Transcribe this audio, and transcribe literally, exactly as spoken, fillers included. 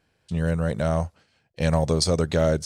you're in right now, and all those other guides.